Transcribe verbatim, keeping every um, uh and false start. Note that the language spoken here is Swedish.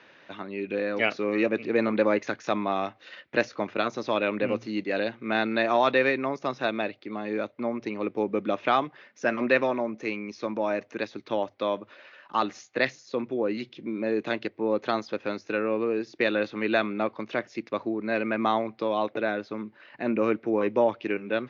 Han ju det också. Ja. Jag vet, jag vet inte om det var exakt samma presskonferens som sa det, om det mm. var tidigare. Men ja, det är någonstans här märker man ju att någonting håller på att bubbla fram. Sen om det var någonting som var ett resultat av all stress som pågick med tanke på transferfönster och spelare som vill lämna och kontraktssituationer med Mount och allt det där som ändå höll på i bakgrunden.